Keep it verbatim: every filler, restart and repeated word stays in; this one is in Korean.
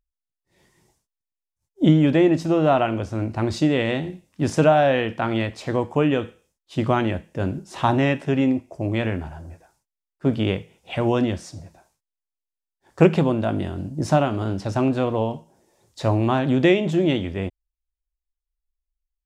이 유대인의 지도자라는 것은 당시에 이스라엘 땅의 최고 권력 기관이었던 사내들인 공회를 말합니다. 거기에 회원이었습니다. 그렇게 본다면 이 사람은 세상적으로 정말 유대인 중에 유대인,